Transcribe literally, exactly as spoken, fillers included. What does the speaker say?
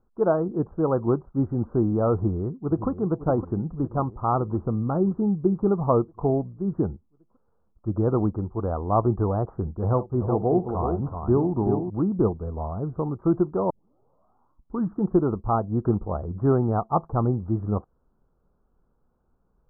G'day, it's Phil Edwards, Vision C E O here, with a quick invitation to become part of this amazing beacon of hope called Vision. Together we can put our love into action to help people of all kinds build or rebuild their lives on the truth of God. Please consider the part you can play during our upcoming Vision of